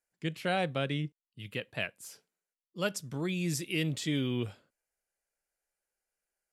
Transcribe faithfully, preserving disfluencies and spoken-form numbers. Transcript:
Good try, buddy. You get pets. Let's breeze into